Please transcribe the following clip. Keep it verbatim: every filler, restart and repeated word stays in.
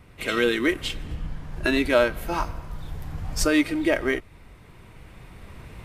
Get really rich. And you go, fuck, so you can get rich.